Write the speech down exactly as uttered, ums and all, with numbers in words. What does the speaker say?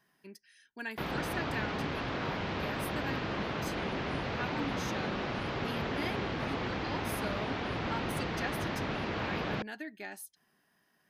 When I first sat down to think about guests that I wanted to have on the show, and then you were also um, suggested to me by another guest